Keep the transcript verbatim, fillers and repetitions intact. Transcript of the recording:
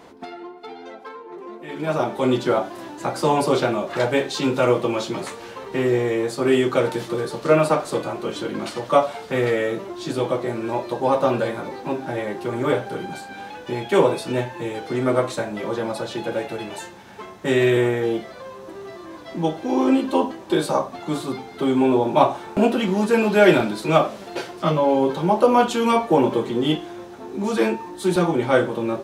えー、皆さんこんにちは。サクソフォン奏者の矢部慎太郎と申します。えー、ソレイユカルテットでソプラノサックスを担当しておりますほか、えー、静岡県の常葉短大などの、えー、教員をやっております。えー、今日はですね、えー、プリマ楽器さんにお邪魔させていただいております。えー、僕にとってサックスというものは、まあ、本当に偶然の出会いなんですが、あのたまたま中学校の時に偶然吹奏楽部に入ることになっ